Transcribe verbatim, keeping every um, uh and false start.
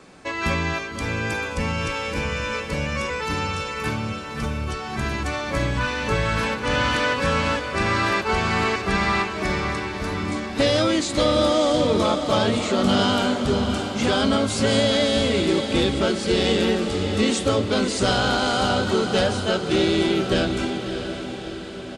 Eu estou apaixonado, já não sei o que fazer. Estou cansado desta vida.